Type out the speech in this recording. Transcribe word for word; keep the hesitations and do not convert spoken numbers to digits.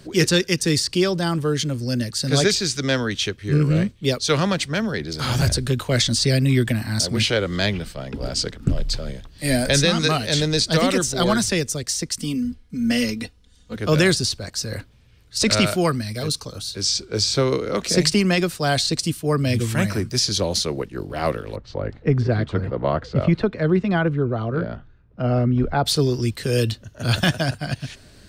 It's a it's a scaled down version of Linux. Because like, this is the memory chip here, mm-hmm, right? Yep. So how much memory does it oh, have? Oh, that's a good question. See, I knew you were going to ask I me. I wish I had a magnifying glass. I could probably tell you. Yeah, it's and then not the, much. And then this daughter I think it's, board. I want to say it's like sixteen meg. Look at oh, that. There's the specs there. sixty-four uh, meg. I was close. It's, it's so okay. sixteen meg of flash, sixty-four meg and of frankly, RAM. This is also what your router looks like. Exactly. If you took the box out. If you took everything out of your router, yeah. um, you absolutely could.